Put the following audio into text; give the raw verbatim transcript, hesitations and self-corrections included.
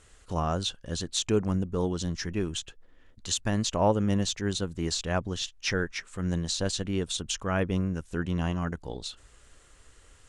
clause, as it stood when the bill was introduced, dispensed all the ministers of the established church from the necessity of subscribing the thirty-nine articles.